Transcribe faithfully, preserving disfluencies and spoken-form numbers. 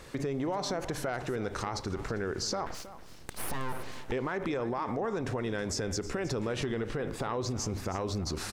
You also have to factor in the cost of the printer itself. It might be a lot more than twenty-nine cents a print unless you're going to print thousands and thousands of